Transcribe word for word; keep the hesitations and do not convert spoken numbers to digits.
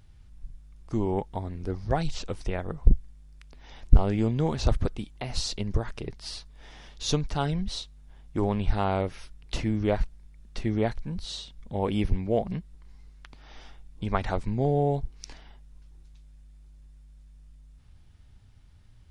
go on the right of the arrow. Now you'll notice I've put the S in brackets. Sometimes you only have two, reac two reactants, or even one. You might have more.